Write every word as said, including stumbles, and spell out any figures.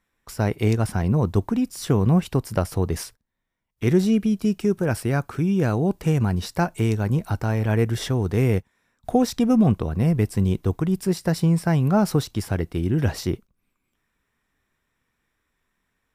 国際映画祭の独立賞の一つだそうです。エルジービーティーキュー プラスやクイアをテーマにした映画に与えられる賞で、公式部門とはね、別に独立した審査員が組織されているらしい。